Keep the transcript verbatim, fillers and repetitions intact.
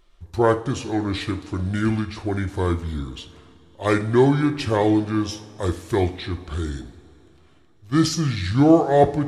Practice ownership for nearly twenty-five years. I know your challenges, I felt your pain. This is your opportunity